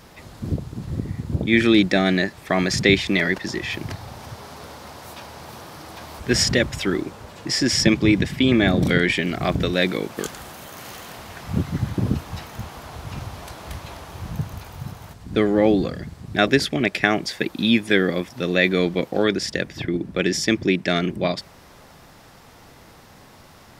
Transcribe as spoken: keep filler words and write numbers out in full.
usually done from a stationary position. The step through. This is simply the female version of the leg over. The roller. Now this one accounts for either of the leg over or the step through, but is simply done whilst